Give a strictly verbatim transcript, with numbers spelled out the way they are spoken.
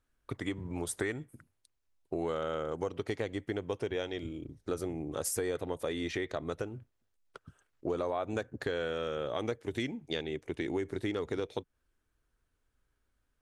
كنت اجيب موزتين، وبرده كيكه هجيب بينات باتر، يعني ال- لازم اساسيه طبعا في اي شيك عامه. ولو عندك آه، عندك بروتين، يعني بروتين واي بروتين او كده تحط.